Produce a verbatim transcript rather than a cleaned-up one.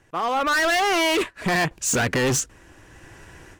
Follow my lead! Suckers.